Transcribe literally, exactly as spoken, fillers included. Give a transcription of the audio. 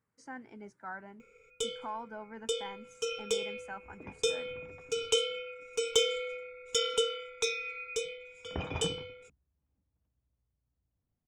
son in his garden, he called over the fence and made himself understood.